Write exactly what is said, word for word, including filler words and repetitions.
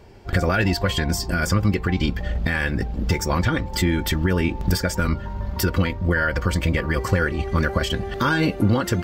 Because a lot of these questions, uh, some of them get pretty deep, and it takes a long time to, to really discuss them to the point where the person can get real clarity on their question. I want to